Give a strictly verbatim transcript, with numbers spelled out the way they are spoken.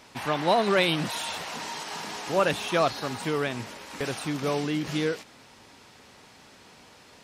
From long range. What a shot from Turin. Get a two-goal lead here.